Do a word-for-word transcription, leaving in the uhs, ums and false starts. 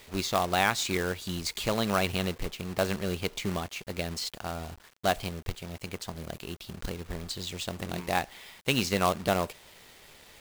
we saw last year, he's killing right-handed pitching, doesn't really hit too much against uh, left-handed pitching. I think it's only like eighteen plate appearances or something mm-hmm. like that. I think he's done, done okay.